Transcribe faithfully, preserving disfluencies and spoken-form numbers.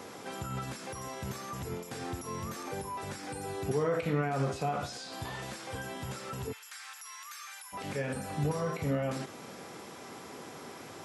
Working around the taps. Again, working around.